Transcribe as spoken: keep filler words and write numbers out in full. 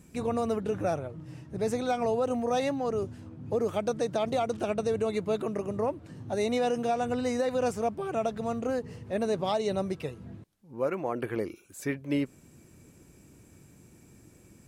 கொண்டு வந்து விட்டிருக்கிறார்கள். பேசிக்கலி நாங்கள் ஒவ்வொரு முறையும் ஒரு ஒரு கட்டத்தை தாண்டி அடுத்த கட்டத்தை விட்டு நோக்கி போய் கொண்டிருக்கின்றோம். அது இனி வருங்காலங்களில் இதை விட சிறப்பாக நடக்கும் என்று எனது பாரிய நம்பிக்கை. வரும் ஆண்டுகளில் சிட்னி